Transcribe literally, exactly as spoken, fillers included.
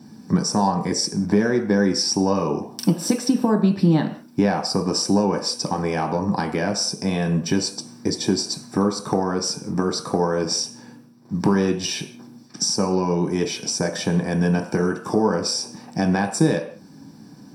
song. It's very, very slow. It's sixty-four B P M. Yeah, so the slowest on the album, I guess. And just it's just verse, chorus, verse, chorus, bridge, solo-ish section, and then a third chorus, and that's it.